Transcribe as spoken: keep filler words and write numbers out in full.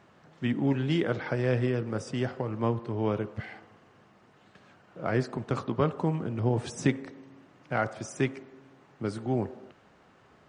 بيقول لي الحياة هي المسيح والموت هو ربح. عايزكم تاخدوا بالكم ان هو في السجن، قاعد في السجن مسجون،